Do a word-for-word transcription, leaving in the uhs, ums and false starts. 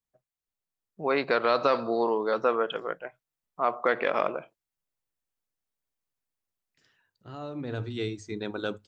वही कर रहा था, बोर हो गया था बैठे बैठे। आपका क्या हाल है? हाँ, मेरा भी यही सीन है। मतलब